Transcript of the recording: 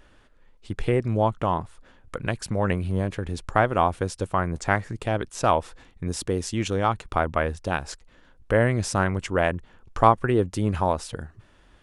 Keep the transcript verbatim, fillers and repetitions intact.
He paid and walked off, but next morning he entered his private office to find the taxicab itself in the space usually occupied by his desk, bearing a sign which read, "Property of Dean Hollister."